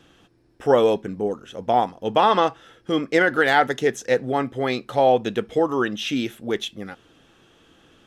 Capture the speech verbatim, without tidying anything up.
pro-open borders. Obama. Obama, whom immigrant advocates at one point called the deporter-in-chief, which, you know,